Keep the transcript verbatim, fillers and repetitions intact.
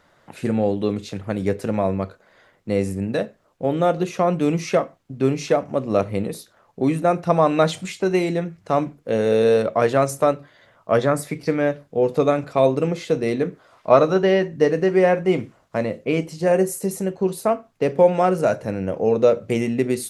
firma olduğum için hani yatırım almak nezdinde. Onlar da şu an dönüş yap dönüş yapmadılar henüz. O yüzden tam anlaşmış da değilim. Tam e, ajanstan ajans fikrimi ortadan kaldırmış da değilim. Arada de derede bir yerdeyim. Hani e-ticaret sitesini kursam depom var zaten, hani orada belirli bir